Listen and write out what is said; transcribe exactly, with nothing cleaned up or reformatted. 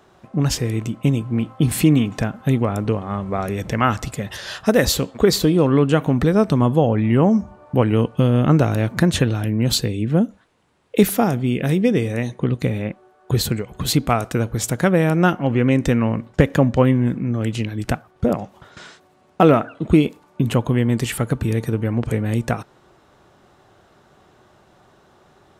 una serie di enigmi infinita riguardo a varie tematiche. Adesso questo io l'ho già completato, ma voglio, voglio eh, andare a cancellare il mio save e farvi rivedere quello che è questo gioco. Si parte da questa caverna, ovviamente non, pecca un po' in, in originalità, però allora qui il gioco ovviamente ci fa capire che dobbiamo premere i tasti.